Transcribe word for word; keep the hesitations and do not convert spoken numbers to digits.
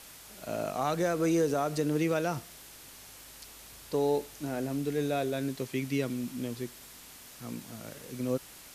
आ गया भाई अज़ाब जनवरी वाला। तो अल्हम्दुलिल्लाह अल्लाह ने तौफीक दी, हमने उसे हम इग्नोर